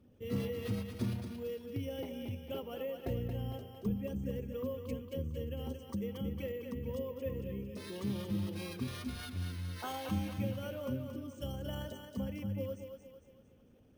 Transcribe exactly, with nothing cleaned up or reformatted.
Vuelve ahí, cabaretera, vuelve a ser lo que antes eras en aquel pobre rincón. Ahí quedaron tus alas, mariposas.